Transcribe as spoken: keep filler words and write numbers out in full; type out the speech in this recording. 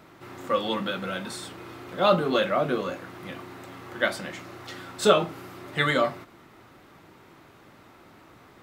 for a little bit, but I just, like, I'll do it later, I'll do it later, you know, procrastination. So, here we are.